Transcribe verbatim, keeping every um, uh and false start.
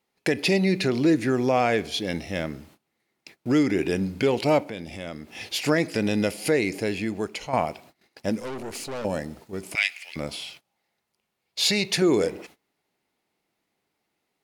Continue to live your lives in Him, rooted and built up in Him, strengthened in the faith as you were taught, and overflowing with thankfulness. See to it